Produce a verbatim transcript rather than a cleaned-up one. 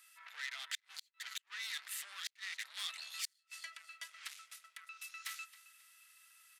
Great options to three and four stage models.